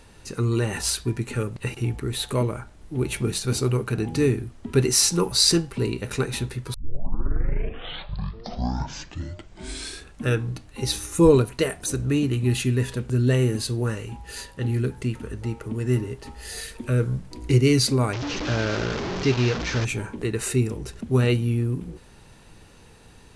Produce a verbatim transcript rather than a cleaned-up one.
unless we become a Hebrew scholar, which most of us are not going to do. But it's not simply a collection of people's drifted, and it's full of depth and meaning as you lift up the layers away and you look deeper and deeper within it. Um, it is like uh, digging up treasure in a field where you